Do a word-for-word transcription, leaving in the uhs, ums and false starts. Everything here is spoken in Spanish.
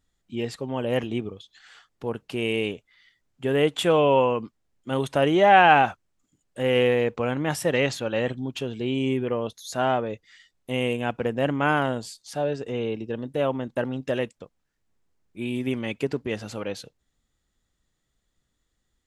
y es como leer libros, porque yo de hecho me gustaría eh, ponerme a hacer eso, a leer muchos libros, tú sabes, en aprender más, ¿sabes? Eh, literalmente aumentar mi intelecto. Y dime, ¿qué tú piensas sobre eso?